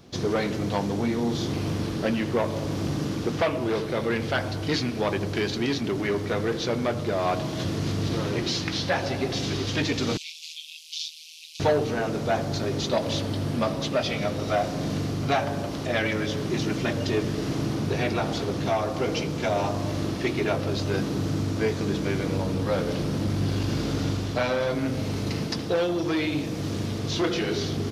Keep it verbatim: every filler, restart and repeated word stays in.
arrangement on the wheels, and you've got the front wheel cover, in fact, isn't what it appears to be, isn't a wheel cover, it's a mud guard. Right. It's static, it's, it's fitted to the folds around the back so it stops mud splashing up the back. That area is, is reflective. The headlamps of a car, approaching car, pick it up as the vehicle is moving along the road. Um, all the switches